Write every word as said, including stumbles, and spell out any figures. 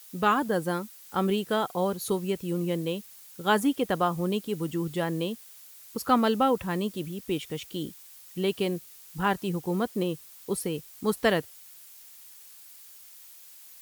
बाद अज़ां अमरीका और Soviet union ने गाज़ी के तबाह होने की वजूह जानने, उसका मलबा उठाने की भी पेशकश की, लेकिन भारतीय हुकूमत ने उसे मुस्तरद